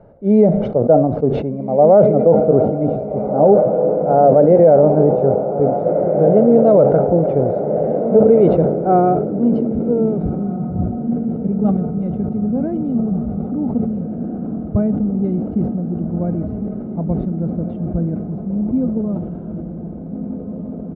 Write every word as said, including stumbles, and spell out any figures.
И, что в данном случае немаловажно, доктору химических наук Валерию Ароновичу Дымченко. Да, я не виноват, так получилось. Добрый вечер. А, значит, регламент не очертили заранее, он крохотный, поэтому я, естественно, буду говорить обо всем достаточно поверхностно и бегло.